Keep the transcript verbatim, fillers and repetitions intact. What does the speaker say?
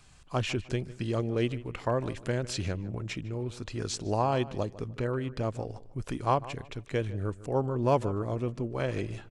I should think the young lady would hardly fancy him when she knows that he has lied like the very devil, with the object of getting her former lover out of the way.